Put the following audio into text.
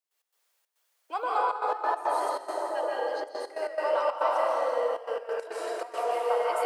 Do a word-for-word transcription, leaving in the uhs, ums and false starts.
Non, non, non, non, c'est juste, euh, juste que, voilà, en fait, euh, le truc dont je voulais parler,